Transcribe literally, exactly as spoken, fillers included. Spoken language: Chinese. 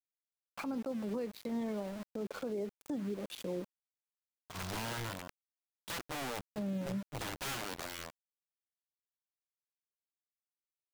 他们都不会吃那种就特别刺激的食物。嗯。